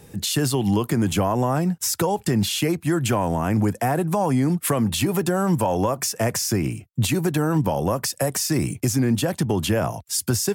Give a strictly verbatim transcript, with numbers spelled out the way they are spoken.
Chiseled look in the jawline? Sculpt and shape your jawline with added volume from Juvederm Volux X C. Juvederm Volux X C is an injectable gel specific